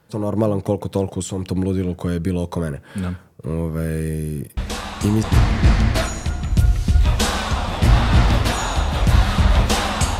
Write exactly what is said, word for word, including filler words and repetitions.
To normalan koliko toliko u svom tom ludilu koje je bilo oko mene. Da. Ove, i mi...